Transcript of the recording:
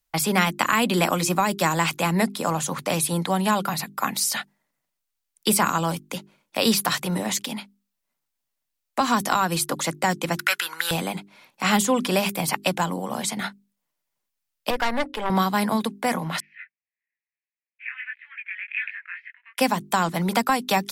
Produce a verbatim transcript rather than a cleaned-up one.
sinä, että äidille olisi vaikeaa lähteä mökkiolosuhteisiin tuon jalkansa kanssa. Isä aloitti ja istahti myöskin. Pahat aavistukset täyttivät Pepin mielen ja hän sulki lehtensä epäluuloisena. Ei kai mökkilomaa vain oltu perumassa. He olivat suunnitelleet Elsan kanssa koko kevät talven, mitä kaikkea